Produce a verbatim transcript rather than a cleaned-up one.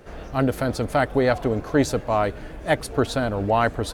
on defense. In fact, we have to increase it by X percent or Y percent.